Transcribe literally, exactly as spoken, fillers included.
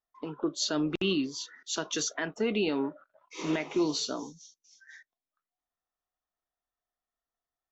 include some bees, such as Antherium maculosum.